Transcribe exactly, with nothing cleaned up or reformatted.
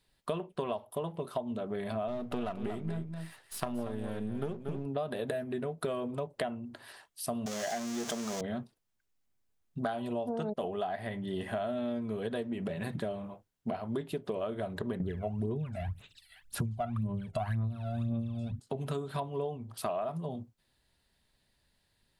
Có lúc tôi lọc, có lúc tôi không, tại vì hả tôi làm biếng á, xong rồi ờ, nước đó để đem đi nấu cơm, nấu canh, xong rồi ăn vô trong người á, bao nhiêu lon tích Ừ. tụ lại hàng gì hả, người ở đây bị bệnh hết trơn luôn. Bà không biết chứ tôi ở gần cái bệnh viện Ung Bướu rồi nè, xung quanh người toàn ờ, ung thư không luôn, sợ lắm luôn.